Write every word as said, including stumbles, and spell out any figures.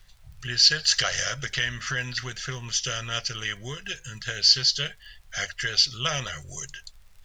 Plisetskaya became friends with film star Natalie Wood and her sister, actress Lana Wood.